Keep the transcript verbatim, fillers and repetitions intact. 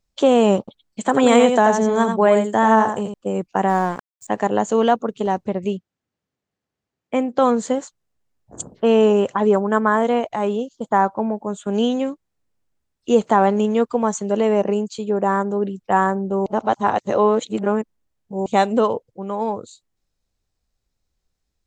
Que esta mañana yo estaba haciendo una vuelta este, para sacar la cédula porque la perdí. Entonces, eh, había una madre ahí que estaba como con su niño y estaba el niño como haciéndole berrinche, llorando, gritando, unos